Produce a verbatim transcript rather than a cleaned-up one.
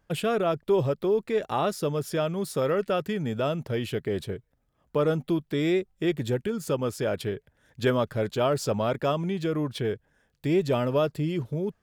આશા રાખતો હતો કે આ સમસ્યાનું સરળતાથી નિદાન થઈ શકે છે, પરંતુ તે એક જટિલ સમસ્યા છે, જેમાં ખર્ચાળ સમારકામની જરૂર છે, તે જાણવાથી હું